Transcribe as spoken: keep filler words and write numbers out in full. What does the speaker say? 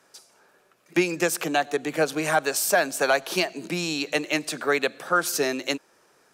being disconnected because we have this sense that I can't be an integrated person in